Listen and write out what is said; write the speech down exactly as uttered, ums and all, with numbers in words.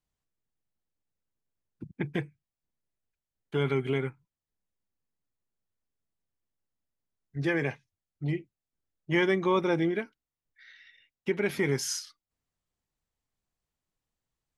Claro, claro. Ya mira, yo, yo tengo otra de ti, mira. ¿Qué prefieres?